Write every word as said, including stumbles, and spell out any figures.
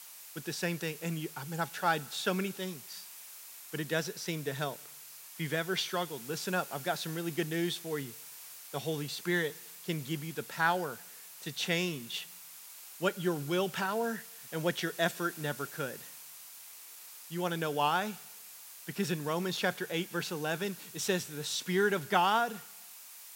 with the same thing. And you, I mean, I've tried so many things, but it doesn't seem to help. If you've ever struggled, listen up. I've got some really good news for you. The Holy Spirit can give you the power to change what your willpower and what your effort never could. You want to know why? Because in Romans chapter eight, verse eleven, it says that the Spirit of God